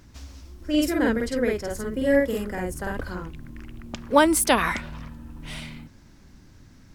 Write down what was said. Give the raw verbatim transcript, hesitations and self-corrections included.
Please remember to rate us on V R Game Guides dot com. One star.